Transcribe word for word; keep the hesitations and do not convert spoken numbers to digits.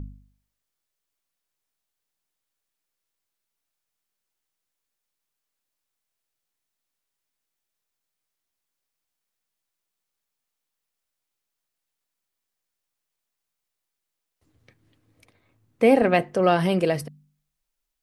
Tervetuloa henkilöstö